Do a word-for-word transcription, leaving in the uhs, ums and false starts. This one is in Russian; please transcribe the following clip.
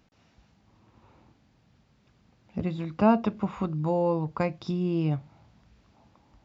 результаты по футболу какие